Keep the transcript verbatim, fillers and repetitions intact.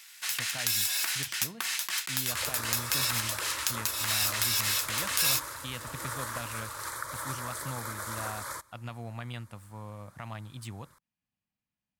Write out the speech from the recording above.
Вся казнь свершилась, и оставили неизгладимый след на жизни Достоевского. И этот эпизод даже послужил основой для одного момента в романе «Идиот».